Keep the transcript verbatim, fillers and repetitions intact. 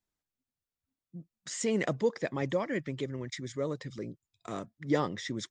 seen a book that my daughter had been given when she was relatively uh, young. She was